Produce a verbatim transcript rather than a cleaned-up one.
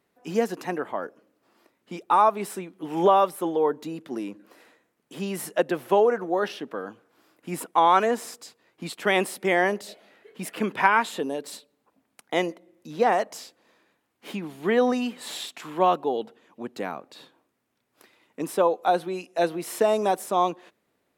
he has a tender heart. He obviously loves the Lord deeply. He's a devoted worshiper. He's honest. He's transparent. He's compassionate. And yet, he really struggled with doubt. And so as we as we sang that song,